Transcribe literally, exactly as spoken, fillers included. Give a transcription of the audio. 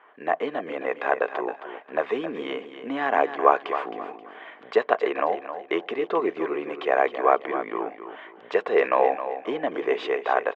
na ĩna mĩena ĩtandatũ na thĩinĩ nĩ ya rangi wa kĩbuu. Njata ĩno ĩkĩrĩtwo gĩthiũrũrĩ-inĩ kĩa rangi wa mbirũirũ. Njata ĩno ĩna mĩthece ĩtandatũ.